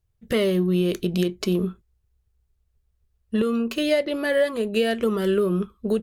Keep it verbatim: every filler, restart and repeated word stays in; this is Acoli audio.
pe i wiye i dye tim. Lum ki yadi ma rangigi alum alum